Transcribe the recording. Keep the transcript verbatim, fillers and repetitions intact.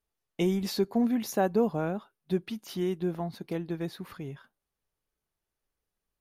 Et il se convulsa d'horreur, de pitié devant ce qu'elle devait souffrir.